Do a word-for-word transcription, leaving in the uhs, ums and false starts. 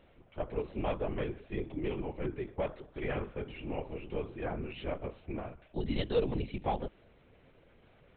Aproximadamente cinco mil e noventa e quatro crianças dos nove aos doze anos já vacinadas. O diretor municipal da